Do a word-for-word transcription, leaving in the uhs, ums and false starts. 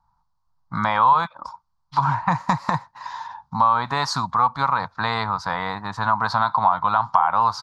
Me voy, por- me voy de su propio reflejo. O sea, e- ese nombre suena como algo lamparoso.